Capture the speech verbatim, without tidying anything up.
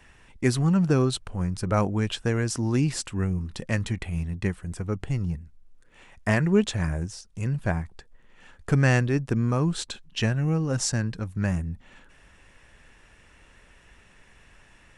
is one of those points about which there is least room to entertain a difference of opinion, and which has, in fact, commanded the most general assent of men